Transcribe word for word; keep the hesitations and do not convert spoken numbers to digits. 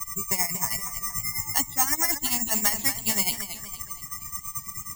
Fahrenheit. Astronomers use the metric unit